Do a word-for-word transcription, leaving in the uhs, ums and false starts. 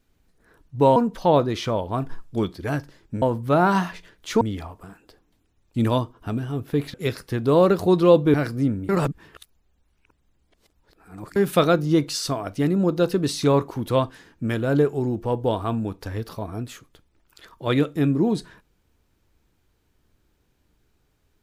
با اون پادشاهان قدرت با وحش چون میابند. اینها همه هم فکر اقتدار خود را به تقدیم میارند. فقط یک ساعت، یعنی مدت بسیار کوتاه، ملل اروپا با هم متحد خواهند شد. آیا امروز